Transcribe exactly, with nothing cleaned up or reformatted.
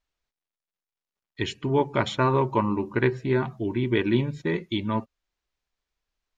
Estuvo casado con Lucrecia Uribe Lince y no tuvo hijos.